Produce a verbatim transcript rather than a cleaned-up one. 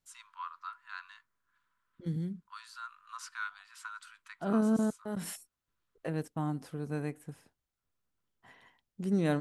bu arada. Yani Hı hı. o yüzden nasıl karar vereceğiz? Sen de True Detective Aa, hastasısın. evet ben True Detective. Bilmiyorum.